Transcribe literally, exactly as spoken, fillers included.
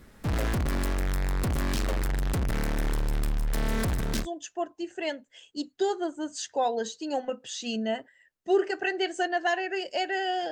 Um desporto diferente e todas as escolas tinham uma piscina porque aprenderes a nadar era, era